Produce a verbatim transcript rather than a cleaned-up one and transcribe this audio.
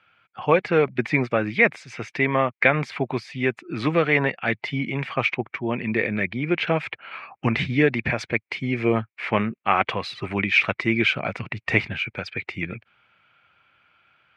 Heute beziehungsweise jetzt ist das Thema ganz fokussiert souveräne I T-Infrastrukturen in der Energiewirtschaft und hier die Perspektive von Atos, sowohl die strategische als auch die technische Perspektive.